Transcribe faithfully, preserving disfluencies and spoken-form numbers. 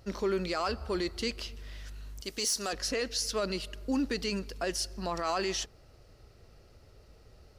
Kolonialpolitik, die Bismarck selbst zwar nicht unbedingt als moralisch